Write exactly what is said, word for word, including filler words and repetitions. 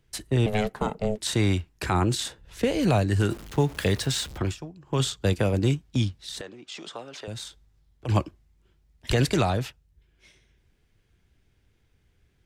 Velkommen til Karens ferielejlighed på Gretas pension hos Rikke og René i Sandevig syvogtredive halvfjerds Bornholm. Ganske live.